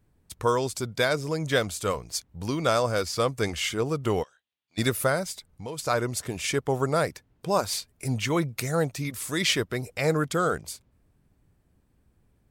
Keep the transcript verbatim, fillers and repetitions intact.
Pearls to dazzling gemstones, Blue Nile has something she'll adore. Need it fast? Most items can ship overnight. Plus, enjoy guaranteed free shipping and returns.